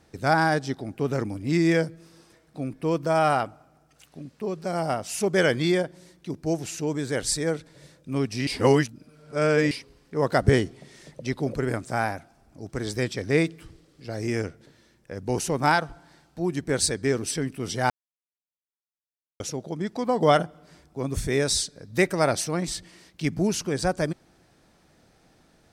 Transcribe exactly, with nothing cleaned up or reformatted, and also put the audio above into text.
com toda harmonia, com toda, com toda a soberania que o povo soube exercer no dia de hoje. Eu acabei de cumprimentar o presidente eleito, Jair Bolsonaro, pude perceber o seu entusiasmo comigo quando agora, quando fez declarações que buscam exatamente